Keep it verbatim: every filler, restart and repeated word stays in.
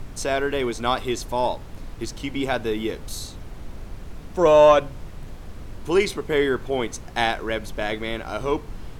Saturday was not his fault. His Q B had the yips. Fraud. Please prepare your points at Rebs Bagman. I hope